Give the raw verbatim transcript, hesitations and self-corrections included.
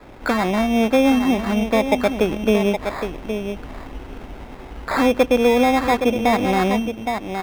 ก่อนหน้านี้ก็ยังเห็นทำตัวปกติดีใครจะไปรู้แล้วนะคะคิดแบบนั้น